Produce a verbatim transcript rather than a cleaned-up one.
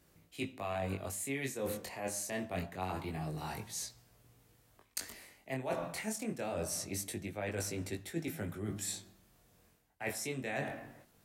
hit by a series of tests sent by God in our lives. And what testing does is to divide us into two different groups. I've seen that